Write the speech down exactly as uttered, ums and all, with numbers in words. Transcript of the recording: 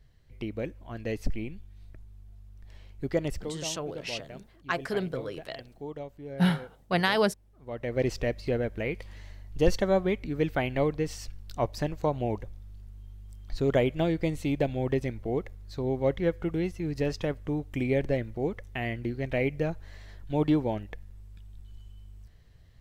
table on the screen. You can scroll down to the bottom. I couldn't believe it. Code of your when I was whatever steps you have applied. Just above it, you will find out this option for mode. So right now you can see the mode is import. So what you have to do is you just have to clear the import and you can write the mode you want.